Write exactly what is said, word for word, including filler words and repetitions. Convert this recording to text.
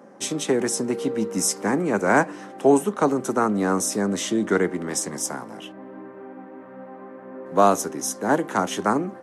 çevresindeki bir diskten ya da tozlu kalıntıdan yansıyan ışığı görebilmesini sağlar. Bazı diskler karşıdan